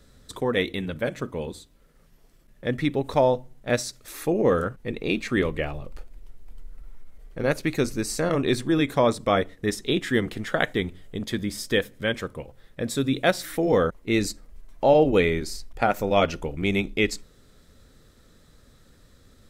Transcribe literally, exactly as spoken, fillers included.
chordate in the ventricles, and people call S four an atrial gallop. And that's because this sound is really caused by this atrium contracting into the stiff ventricle. And so the S four is always pathological, meaning it's